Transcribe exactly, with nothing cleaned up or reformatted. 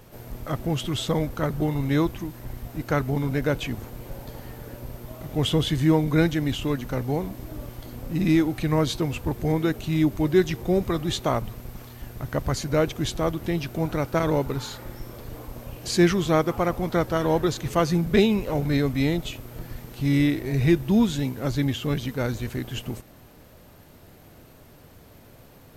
a construção carbono neutro e carbono negativo. A construção civil é um grande emissor de carbono e o que nós estamos propondo é que o poder de compra do Estado, a capacidade que o Estado tem de contratar obras, seja usada para contratar obras que fazem bem ao meio ambiente, que reduzem as emissões de gases de efeito estufa.